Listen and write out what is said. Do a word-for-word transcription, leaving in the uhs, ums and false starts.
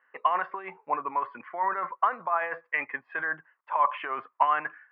Honestly, one of the most informative, unbiased, and considered talk shows on